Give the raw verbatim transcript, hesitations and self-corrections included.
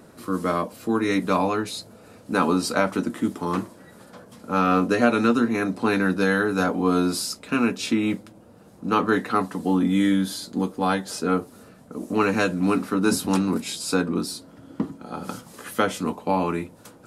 for about forty-eight dollars. That was after the coupon. Uh, they had another hand planer there that was kind of cheap, not very comfortable to use, looked like, so I went ahead and went for this one, which said was uh, professional quality.